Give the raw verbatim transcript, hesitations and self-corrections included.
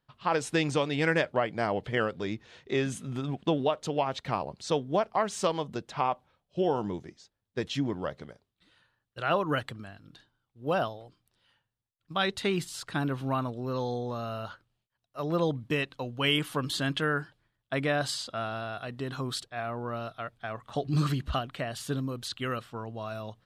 hottest things on the internet right now, apparently, is the, the What to Watch column. So what are some of the top horror movies that you would recommend? That I would recommend? Well, my tastes kind of run a little uh, a little bit away from center, I guess. Uh, I did host our, uh, our our cult movie podcast, Cinema Obscura, for a while.